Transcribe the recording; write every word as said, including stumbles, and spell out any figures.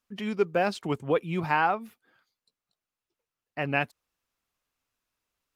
do the best with what you have. And that's